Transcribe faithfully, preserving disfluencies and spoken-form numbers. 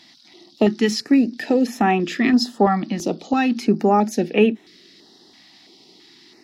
A discrete cosine transform is applied to blocks of eight